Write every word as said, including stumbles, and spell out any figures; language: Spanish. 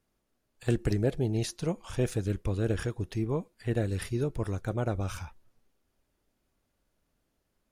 El primer ministro, jefe del poder ejecutivo, era elegido por la cámara baja.